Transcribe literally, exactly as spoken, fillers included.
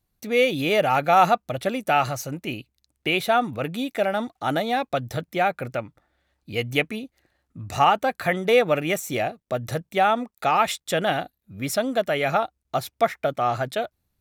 त्वे ये रागाः प्रचलिताः सन्ति तेषां वर्गीकरणम् अनया पद्धत्या कृतम्, यद्यपि भातखण्डेवर्यस्य पद्धत्यां काश्चन विसङ्गतयः अस्पष्टताः च